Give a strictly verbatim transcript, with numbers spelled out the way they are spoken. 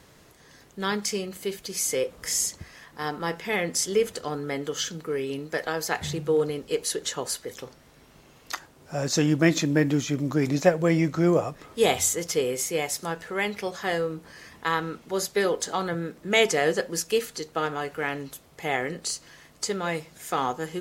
nineteen fifty-six. Um, my parents lived on Mendlesham Green, but I was actually born in Ipswich Hospital. Uh, so you mentioned Mendlesham Green. Is that where you grew up? Yes, it is, yes. My parental home um, was built on a meadow that was gifted by my grandparents to my father, who